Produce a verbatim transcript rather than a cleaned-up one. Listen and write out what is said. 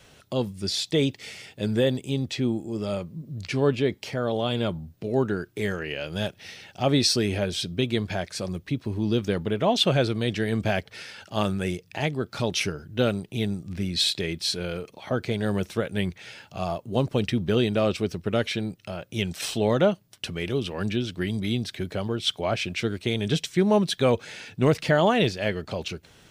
of the state and then into the Georgia-Carolina border area. And that obviously has big impacts on the people who live there, but it also has a major impact on the agriculture done in these states. Uh, Hurricane Irma threatening uh, one point two billion dollars worth of production uh, in Florida. Tomatoes, oranges, green beans, cucumbers, squash, and sugarcane. And just a few moments ago, North Carolina's agriculture